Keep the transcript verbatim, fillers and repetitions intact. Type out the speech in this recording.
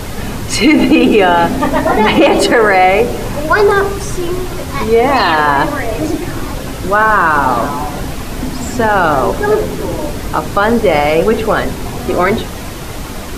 to the uh, manta ray. Why not sing at yeah. Wow. So, a fun day. Which one? The orange?